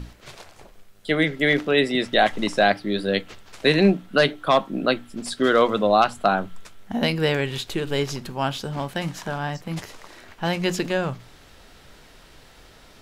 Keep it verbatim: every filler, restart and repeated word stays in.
Can we can we please use Yakety Sax music? They didn't like cop like screw it over the last time. I think they were just too lazy to watch the whole thing, so I think I think it's a go.